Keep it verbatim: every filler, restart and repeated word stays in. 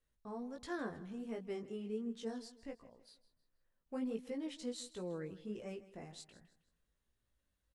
All the time he had been eating just pickles. When he finished his story, he ate faster.